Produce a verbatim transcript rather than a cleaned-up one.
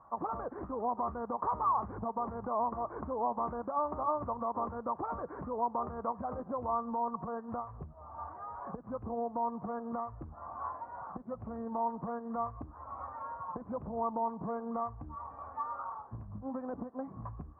Follow me, you open it down, come on, open it down, you open it down, down, down, open it down, follow me, you open it down, tell if you one month pregnant, if you're two months pregnant, if you're three months pregnant, if you're four months pregnant, bring the picnic.